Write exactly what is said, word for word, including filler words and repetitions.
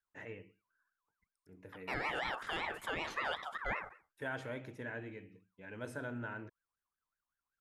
تخيل. انت فاهم؟ في عشوائيات كتير عادي جدا، يعني مثلا عند